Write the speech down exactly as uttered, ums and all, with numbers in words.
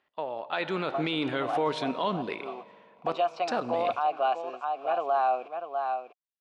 Oh, I do not mean her fortune only, but tell me. Eyeglasses, read aloud, read aloud.